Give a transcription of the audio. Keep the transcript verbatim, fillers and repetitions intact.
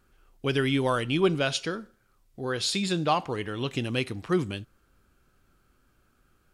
Whether you are a new investor or a seasoned operator looking to make improvement,